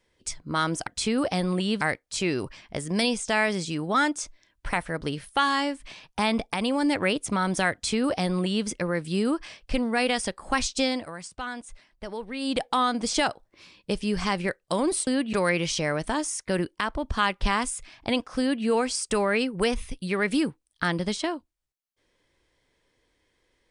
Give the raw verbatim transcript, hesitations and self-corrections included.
Moms are two and leave are two. As many stars as you want, preferably five. And anyone that rates Moms Art two and leaves a review can write us a question or response that we'll read on the show. If you have your own food story to share with us, go to Apple Podcasts and include your story with your review onto the show.